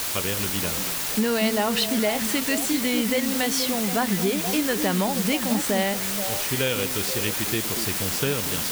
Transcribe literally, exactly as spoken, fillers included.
travers le village. Noël à Orschwiller, c'est aussi des animations variées et notamment des concerts. Orschwiller est aussi réputé pour ses concerts, bien